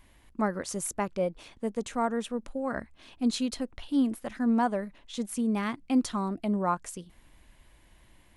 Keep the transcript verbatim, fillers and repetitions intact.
Margaret suspected that the Trotters were poor, and she took pains that her mother should see Nat and Tom and Roxy.